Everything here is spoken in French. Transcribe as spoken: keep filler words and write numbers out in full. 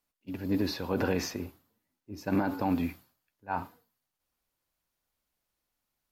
Il venait de se redresser, et sa main tendue, là.